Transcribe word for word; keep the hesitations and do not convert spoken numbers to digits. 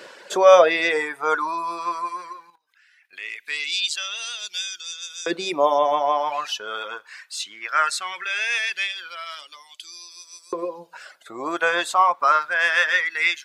soie et velours, les paysannes le dimanche s'y rassemblaient des alentours, toutes sans pareil les